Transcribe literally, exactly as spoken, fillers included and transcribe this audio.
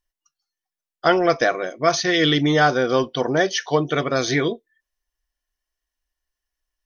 Anglaterra va ser eliminada del torneig contra Brasil.